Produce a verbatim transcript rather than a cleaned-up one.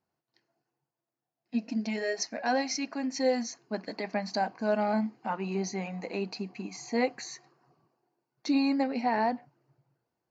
You can do this for other sequences with a different stop codon. I'll be using the A T P six gene that we had.